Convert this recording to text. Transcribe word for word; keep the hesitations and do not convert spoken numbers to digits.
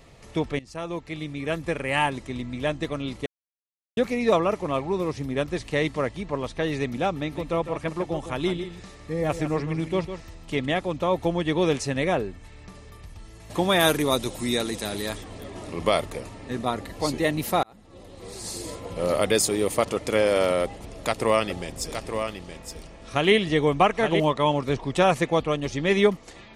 tú pensado que el inmigrante real, que el inmigrante con el que... Yo he querido hablar con algunos de los inmigrantes que hay por aquí, por las calles de Milán. Me he encontrado, por ejemplo, con Jalil eh, hace unos minutos, que me ha contado cómo llegó del Senegal. ¿Cómo è arrivato qui all'Italia? Il barca. Il barca. Quanti sì. anni fa? Uh, adesso io ho fatto tre, quattro anni e mezzo. Quattro anni e mezzo. Jalil llegó en barca, Jalil. como acabamos de escuchar, hace cuatro años y medio.